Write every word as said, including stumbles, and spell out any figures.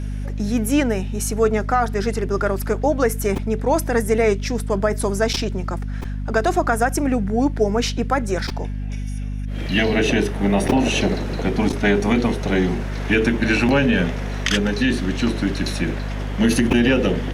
едины, и сегодня каждый житель Белгородской области не просто разделяет чувства бойцов-защитников, а готов оказать им любую помощь и поддержку. Я обращаюсь к военнослужащим, которые стоят в этом строю. И это переживание, я надеюсь, вы чувствуете все. Мы всегда рядом.